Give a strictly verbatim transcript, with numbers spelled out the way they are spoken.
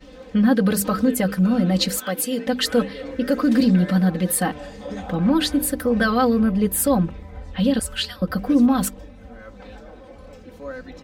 Надо бы распахнуть окно, иначе вспотею так, что никакой грим не понадобится. Помощница колдовала над лицом, а я размышляла, какую маску.